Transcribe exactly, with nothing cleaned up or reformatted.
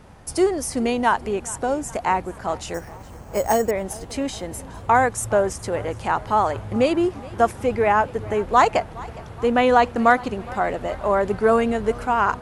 Students who may not be exposed to agriculture at other institutions are exposed to it at Cal Poly. And maybe they'll figure out that they like it. They may like the marketing part of it or the growing of the crop.